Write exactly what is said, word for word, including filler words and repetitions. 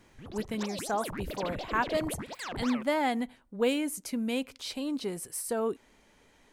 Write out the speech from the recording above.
within yourself before it happens, and then ways to make changes so